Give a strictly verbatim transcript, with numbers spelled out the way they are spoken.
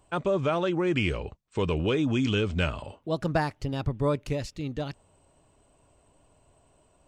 Napa Valley Radio, for the way we live now. Welcome back to Napa Broadcasting.